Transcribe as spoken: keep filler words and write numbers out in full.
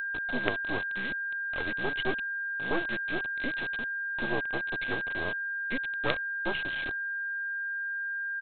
trouve un coiffé avec moins de choc, moins de blessures et surtout comment prendre son client pour un but par possession.